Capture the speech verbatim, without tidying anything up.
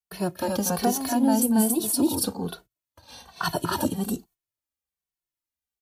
Körper. Das, das können, können sie meistens nicht so gut. gut. Aber über, Aber die, über die